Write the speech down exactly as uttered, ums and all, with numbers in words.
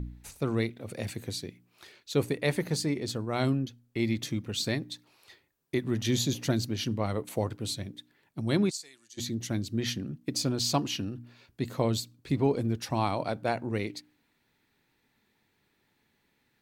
the rate of efficacy. So if the efficacy is around eighty-two percent, it reduces transmission by about forty percent. And when we say reducing transmission, it's an assumption because people in the trial at that rate